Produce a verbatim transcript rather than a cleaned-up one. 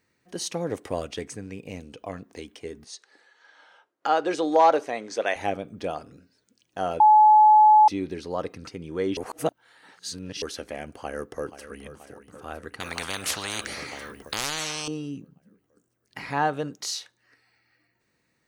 The start of projects in the end, aren't they, kids? Uh, there's a lot of things that I haven't done. Uh, do there's a lot of continuation. Of course, a Vampire Part three and four and five are coming eventually. I haven't